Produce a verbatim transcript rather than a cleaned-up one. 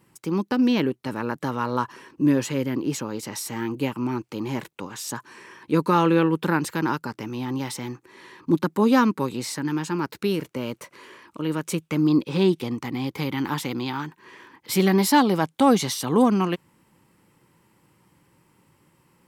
mutta miellyttävällä tavalla myös heidän isoisässään Guermantin herttuassa, joka oli ollut Ranskan akatemian jäsen, mutta pojanpojissa nämä samat piirteet olivat sittemmin heikentäneet heidän asemiaan, sillä ne sallivat toisessa luonnollisessa